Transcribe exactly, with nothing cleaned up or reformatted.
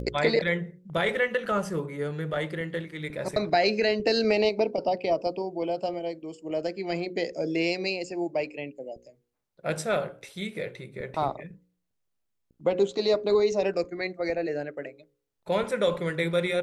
इसके लिए bike rent bike rental कहाँ से होगी? हमें बाइक रेंटल के लिए कैसे? हम बाइक रेंटल मैंने एक बार पता किया था, तो वो बोला था, मेरा एक दोस्त बोला था कि वहीं पे अ, लेह में ही ऐसे वो बाइक रेंट करवाते हैं। अच्छा, ठीक है ठीक है ठीक है। हाँ, बट उसके लिए अपने को ये सारे डॉक्यूमेंट वगैरह ले जाने पड़ेंगे। कौन से डॉक्यूमेंट एक बार यार